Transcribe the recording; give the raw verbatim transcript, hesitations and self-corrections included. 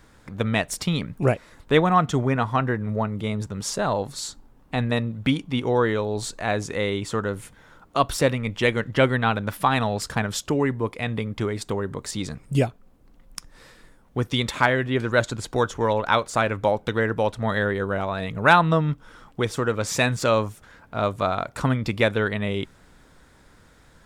the Mets team. Right. They went on to win one hundred one games themselves and then beat the Orioles as a sort of upsetting a jugger- juggernaut in the finals, kind of storybook ending to a storybook season. Yeah. With the entirety of the rest of the sports world outside of Bal- the greater Baltimore area rallying around them, with sort of a sense of of uh, coming together in a